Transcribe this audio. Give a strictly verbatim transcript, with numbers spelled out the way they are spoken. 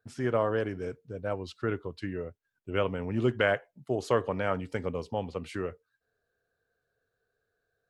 see it already that, that that was critical to your development. When you look back full circle now and you think of those moments, I'm sure